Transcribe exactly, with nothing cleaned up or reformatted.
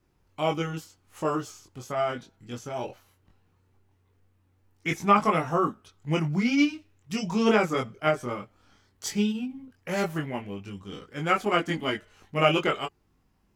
others first besides yourself. It's not going to hurt. When we do good as a as a team, everyone will do good. And that's what I think, like, when I look at